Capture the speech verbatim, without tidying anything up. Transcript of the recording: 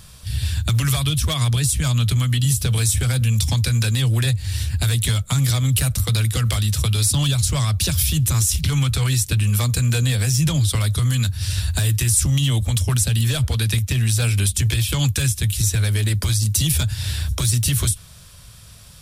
Boulevard de Thouars à Bressuire, un automobiliste bressuirais d'une trentaine d'années roulait avec un virgule quatre grammes d'alcool par litre de sang. Hier soir à Pierrefitte, un cyclomotoriste d'une vingtaine d'années résident sur la commune a été soumis au contrôle salivaire pour détecter l'usage de stupéfiants, test qui s'est révélé positif. Positif au